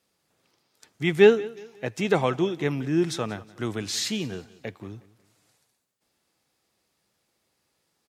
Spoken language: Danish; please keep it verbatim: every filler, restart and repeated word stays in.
Vi ved, at de, der holdt ud gennem lidelserne, blev velsignet af Gud.